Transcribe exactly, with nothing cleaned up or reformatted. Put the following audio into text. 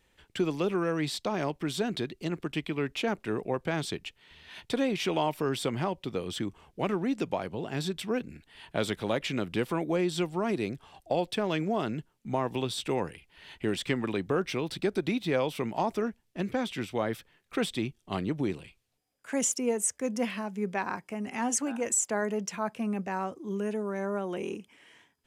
to the literary style presented in a particular chapter or passage. Today she'll offer some help to those who want to read the Bible as it's written, as a collection of different ways of writing, all telling one marvelous story. Here's Kimberly Burchell to get the details from author and pastor's wife, Christy Onyeabwile. Christy, it's good to have you back. And as we get started talking about literarily,